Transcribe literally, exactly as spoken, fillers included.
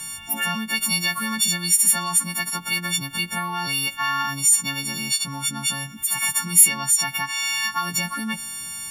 Vám pekne ďakujem, že vy ste sa vlastne takto priebežne pripravovali a ani ste nevedeli ešte možno, že takáto misia vás čaká. Ale ďakujeme.